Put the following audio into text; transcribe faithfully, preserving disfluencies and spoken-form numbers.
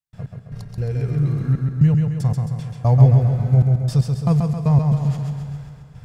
Le, le, le, le mur, enfin, alors bon, bon, bon, bon ça, ça, ça va, va, va.